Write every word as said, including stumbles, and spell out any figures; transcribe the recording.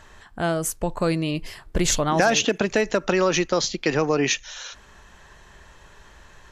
spokojní. Prišlo naozaj... Ja ešte pri tejto príležitosti, keď hovoríš